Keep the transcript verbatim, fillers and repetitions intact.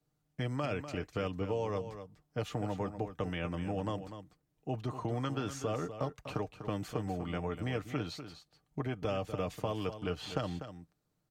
är märkligt välbevarad eftersom hon har varit borta mer än en månad. Obduktionen visar att kroppen förmodligen varit nedfryst och det är därför det här fallet blev känt.